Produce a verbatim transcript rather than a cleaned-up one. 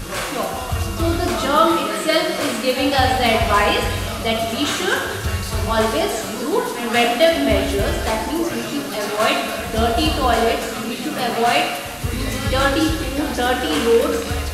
So the germ itself is giving us the advice that we should always do preventive measures. That means we should avoid dirty toilets, we should avoid dirty food, dirty roads,